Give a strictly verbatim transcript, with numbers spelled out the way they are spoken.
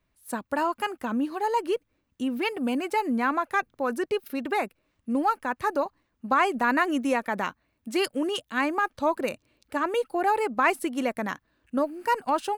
ᱥᱟᱯᱲᱟᱣ ᱟᱠᱟᱱ ᱠᱟᱹᱢᱤᱦᱚᱨᱟ ᱞᱟᱹᱜᱤᱫ ᱤᱵᱷᱮᱱᱴ ᱢᱮᱹᱱᱮᱡᱟᱨ ᱧᱟᱢ ᱟᱠᱟᱫ ᱯᱚᱡᱤᱴᱤᱵᱷ ᱯᱷᱤᱰᱵᱮᱠ ᱱᱚᱶᱟ ᱠᱟᱛᱷᱟ ᱫᱚ ᱵᱟᱭ ᱫᱟᱱᱟᱝ ᱤᱫᱤ ᱟᱠᱟᱫᱟ ᱡᱮ ᱩᱱᱤ ᱟᱭᱢᱟ ᱛᱷᱚᱠ ᱨᱮ ᱠᱟᱹᱢᱤ ᱠᱚᱨᱟᱣ ᱨᱮ ᱵᱟᱭ ᱥᱤᱜᱤᱞ ᱟᱠᱟᱱᱟ ᱾ ᱱᱚᱝᱠᱟᱱ ᱚᱥᱚᱝ